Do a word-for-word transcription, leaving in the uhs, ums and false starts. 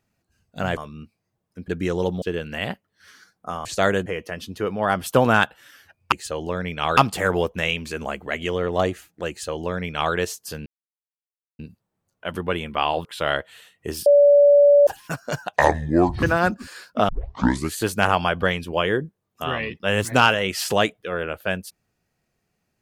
and I um to be a little more in that. Uh, started to pay attention to it more. I'm still not like so learning art. I'm terrible with names in like regular life. Like so learning artists and everybody involved are is I'm working on. Uh, this is just not how my brain's wired. Um, right. And it's right. not a slight or an offense